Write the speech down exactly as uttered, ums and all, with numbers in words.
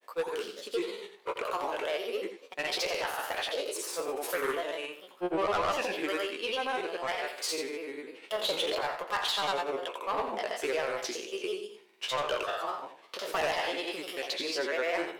그걸 already, and I did have actually sort of free learning. Well, I wasn't really, even though you went to patchchannel dot com, that's B R T E channel dot com, to find out how you can get to user area.